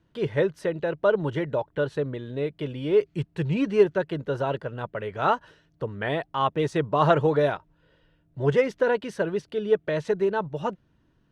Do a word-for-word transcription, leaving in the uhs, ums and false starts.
कि health centre पर मुझे डॉक्टर से मिलने के लिए इतनी देर तक इंतज़ार करना पड़ेगा तो मैं आपे से बाहर हो गया। मुझे इस तरह की सर्विस के लिए पैसे देना बहुत